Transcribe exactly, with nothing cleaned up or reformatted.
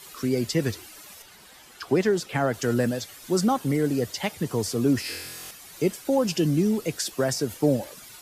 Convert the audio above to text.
creativity. Twitter's character limit was not merely a technical solution. It forged a new expressive form,